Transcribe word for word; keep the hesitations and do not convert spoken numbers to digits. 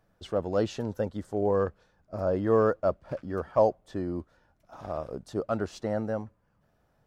this revelation. Thank you for uh, your uh, your help to uh, to understand them.